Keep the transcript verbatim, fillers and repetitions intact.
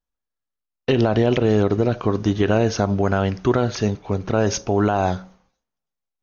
El área alrededor de la cordillera de San Buenaventura se encuentra despoblada.